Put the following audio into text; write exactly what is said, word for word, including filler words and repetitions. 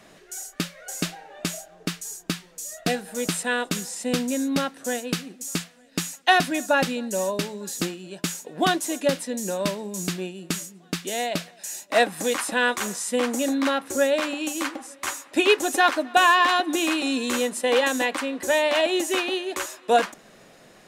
Every time I'm singing my praise, everybody knows me, want to get to know me, yeah. Every time I'm singing my praise, people talk about me and say I'm acting crazy, but